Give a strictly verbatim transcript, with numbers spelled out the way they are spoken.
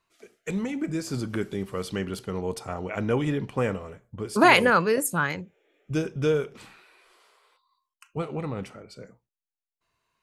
And maybe this is a good thing for us, maybe to spend a little time with. I know he didn't plan on it, but still, right, no, but it's fine. The the what what am I trying to say?